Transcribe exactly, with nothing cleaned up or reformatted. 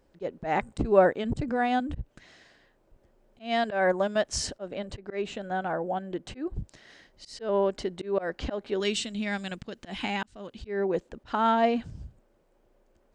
get back to our integrand. And our limits of integration then are one to two. So to do our calculation here, I'm going to put the half out here with the pi.